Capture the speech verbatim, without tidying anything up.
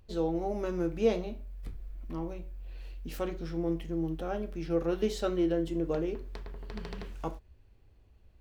On m'aime bien, hein. Ah oui. Il fallait que je monte une montagne, puis je redescendais dans une vallée.